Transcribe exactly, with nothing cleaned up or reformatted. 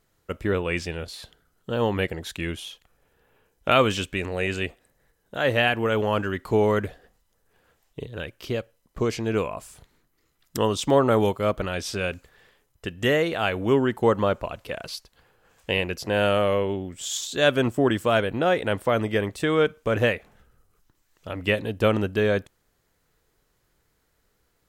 of pure laziness. I won't make an excuse. I was just being lazy. I had what I wanted to record, and I kept pushing it off. Well, this morning I woke up and I said, today I will record my podcast. And it's now seven forty-five at night, and I'm finally getting to it. But hey, I'm getting it done in the day I